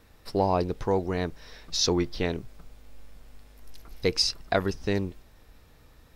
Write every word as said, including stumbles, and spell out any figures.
flaw in the program so we can fix everything